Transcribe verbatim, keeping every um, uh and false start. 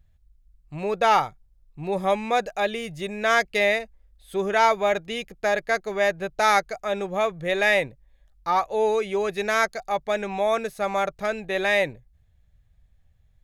मुदा, मुहम्मद अली जिन्नाकेँ सुहरावर्दीक तर्कक वैधताक अनुभव भेलनि आ ओ योजनाक अपन मौन समर्थन देलनि।